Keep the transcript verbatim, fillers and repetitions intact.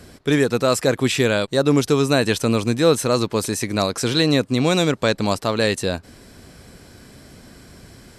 Привет, это Оскар Кучера. Я думаю, что вы знаете, что нужно делать сразу после сигнала. К сожалению, это не мой номер, поэтому оставляйте.